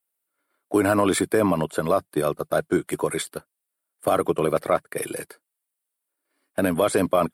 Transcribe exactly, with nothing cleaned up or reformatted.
Kuin hän olisi temmannut sen lattialta tai pyykkikorista. Farkut olivat ratkeilleet. Hänen vasempaan